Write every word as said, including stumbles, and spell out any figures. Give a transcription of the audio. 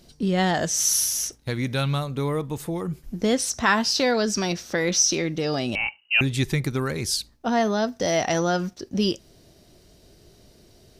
Yes. Have you done Mount Dora before? This past year was my first year doing it. What did you think of the race? Oh, I loved it. I loved the